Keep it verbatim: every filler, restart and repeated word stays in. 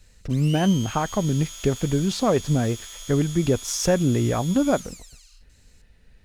Men här kommer nyckeln, för du sa ju till mig, jag vill bygga ett säljande webinar.